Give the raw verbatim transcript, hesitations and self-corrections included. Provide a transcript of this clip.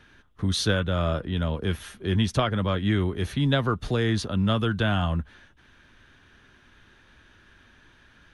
who said, uh, you know, if, and he's talking about you, if he never plays another down,